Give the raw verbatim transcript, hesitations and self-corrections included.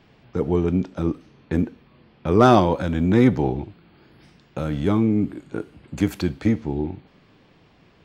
that will in, uh, in, allow and enable uh, young, uh, gifted people